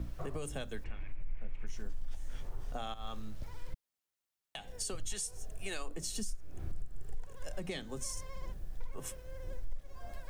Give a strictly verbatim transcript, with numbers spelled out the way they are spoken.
They both have their time, that's for sure. Um, yeah, so it's just, you know, it's just, again, let's,